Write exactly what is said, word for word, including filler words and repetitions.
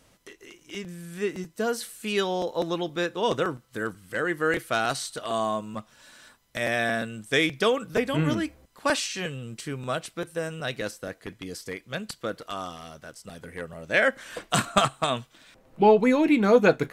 it, it does feel a little bit. Oh, they're they're very very fast, um, and they don't they don't mm. really question too much. But then I guess that could be a statement. But uh, that's neither here nor there. um, well, we already know that the